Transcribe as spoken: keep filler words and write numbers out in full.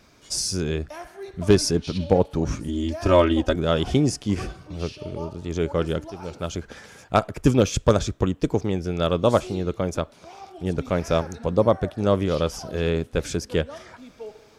z wysyp botów i trolli i tak dalej chińskich, jeżeli chodzi o aktywność naszych, aktywność naszych polityków międzynarodowa się nie do końca, nie do końca podoba Pekinowi oraz te wszystkie